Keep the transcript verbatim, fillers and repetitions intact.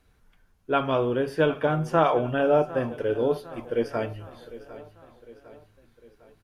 La madurez se alcanza a una edad de entre dos y tres años.